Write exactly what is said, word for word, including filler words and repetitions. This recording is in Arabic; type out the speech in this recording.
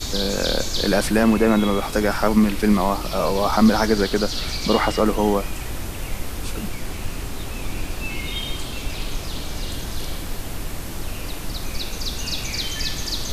آه، الافلام، ودايما لما بحتاج احمل فيلم او او احمل حاجه زي كده بروح اساله هو.